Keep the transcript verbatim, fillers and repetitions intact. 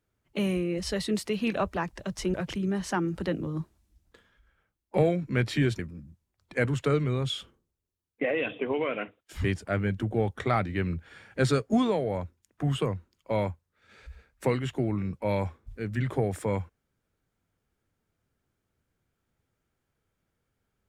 Øh, så jeg synes, det er helt oplagt at tænke og klima sammen på den måde. Og Mathias, er du stadig med os? Ja, ja, det håber jeg da. Fedt, Ej, men du går klart igennem. Altså, udover busser og folkeskolen og øh, vilkår for